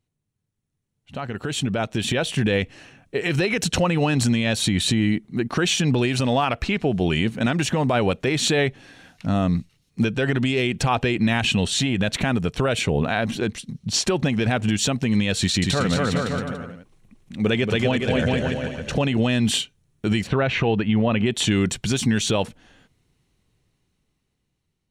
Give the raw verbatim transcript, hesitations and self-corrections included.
I was talking to Christian about this yesterday. If they get to twenty wins in the S E C, Christian believes, and a lot of people believe, and I'm just going by what they say, um, that they're going to be a top eight national seed. That's kind of the threshold. I, I still think they'd have to do something in the S E C tournament. tournament. But I get the but point, point, point, point, point. twenty wins, the threshold that you want to get to to position yourself